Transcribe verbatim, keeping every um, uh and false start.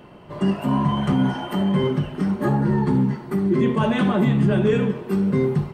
E de Ipanema, Rio de Janeiro,